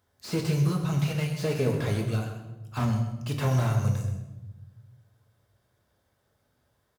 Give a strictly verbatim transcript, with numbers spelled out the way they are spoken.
जेथिंबो फांथेनाय जायगायाव थायोब्ला आं गिथावना मोनो।